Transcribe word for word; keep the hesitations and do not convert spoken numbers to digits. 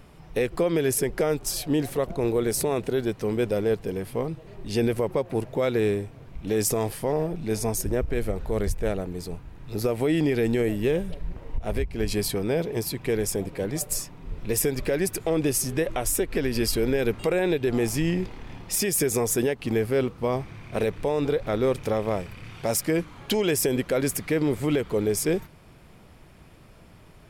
Et comme les cinquante mille francs congolais sont en train de tomber dans leur téléphone, je ne vois pas pourquoi les, les enfants, les enseignants peuvent encore rester à la maison. Nous avons eu une réunion hier avec les gestionnaires ainsi que les syndicalistes. Les syndicalistes ont décidé à ce que les gestionnaires prennent des mesures sur ces enseignants qui ne veulent pas répondre à leur travail. Parce que tous les syndicalistes, comme vous les connaissez,